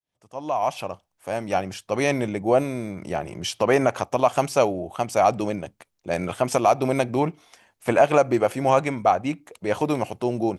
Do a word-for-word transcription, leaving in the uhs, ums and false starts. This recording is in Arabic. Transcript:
تطلع عشرة، فاهم؟ يعني مش طبيعي ان الاجوان، يعني مش طبيعي انك هتطلع خمسة وخمسة يعدوا منك، لان الخمسة اللي عدوا منك دول في الاغلب بيبقى في مهاجم بعديك بياخدهم يحطهم جون.